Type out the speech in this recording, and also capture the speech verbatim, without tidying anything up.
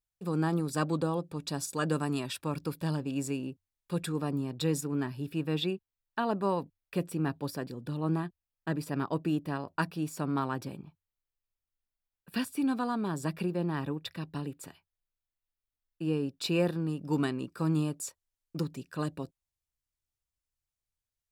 Ivo na ňu zabudol počas sledovania športu v televízii, počúvania jazzu na hi-fi veži, alebo keď si ma posadil do lona, aby sa ma opýtal, aký som mala deň. Fascinovala ma zakrivená rúčka palice. Jej čierny gumený koniec, dutý klepot.